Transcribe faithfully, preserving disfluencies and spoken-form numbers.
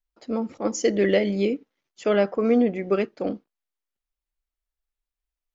département français de l'Allier, sur la commune du Breton.